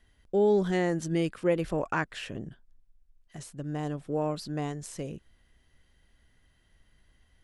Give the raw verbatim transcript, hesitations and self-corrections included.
All hands make ready for action, as the man-of-war's men say.